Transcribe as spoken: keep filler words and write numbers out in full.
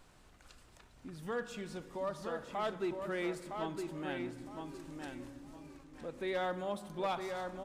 These virtues, of course, are hardly praised amongst men, but they are most blessed.